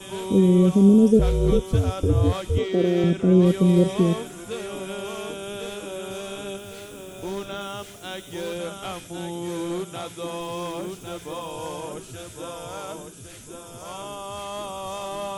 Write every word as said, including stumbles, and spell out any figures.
eh, hace menos de para, para ir a tu universidad.